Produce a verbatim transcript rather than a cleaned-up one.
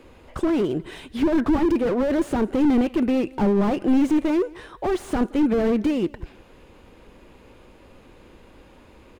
clean. You're going to get rid of something, and it can be a light and easy thing or something very deep.